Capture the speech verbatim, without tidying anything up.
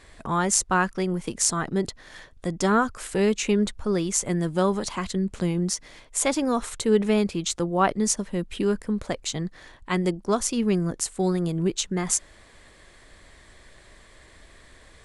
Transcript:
eyes sparkling with excitement, the dark fur-trimmed pelisse and the velvet hat and plumes, setting off to advantage the whiteness of her pure complexion and the glossy ringlets falling in rich mass.